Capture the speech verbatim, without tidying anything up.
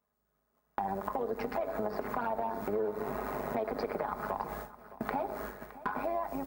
And the calls that you take from the supply that you make a ticket out for. Okay? Here, here.